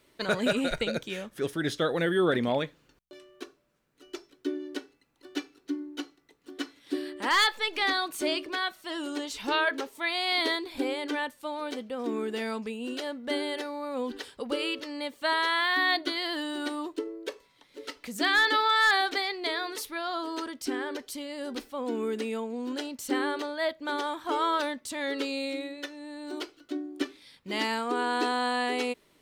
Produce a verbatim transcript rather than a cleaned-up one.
Definitely. Thank you. Feel free to start whenever you're ready, Molly. I think I'll take my foolish heart, my friend, head right for the door. There'll be a better world awaiting if I do. Cause I know I've been down this road a time or two before. The only time I let my heart turn to you. Now I